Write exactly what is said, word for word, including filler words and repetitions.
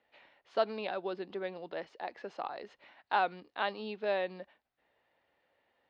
suddenly I wasn't doing all this exercise. Um, and even